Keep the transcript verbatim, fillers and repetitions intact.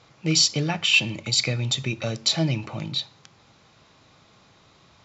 This election is going to be a turning point.